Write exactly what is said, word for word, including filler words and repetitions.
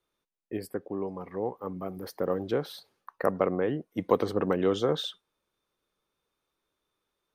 És de color marró amb bandes taronges, cap vermell i potes vermelloses.